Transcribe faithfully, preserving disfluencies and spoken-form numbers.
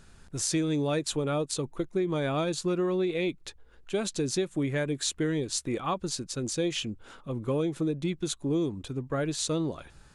The ceiling lights went out so quickly my eyes literally ached, just as if we had experienced the opposite sensation of going from the deepest gloom to the brightest sunlight.